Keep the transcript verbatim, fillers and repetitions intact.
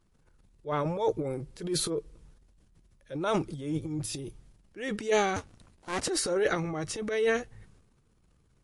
wɔammɔ wɔn tiri so ɛnam yei nti bere bia ate sɔre ahomakye bɛyɛ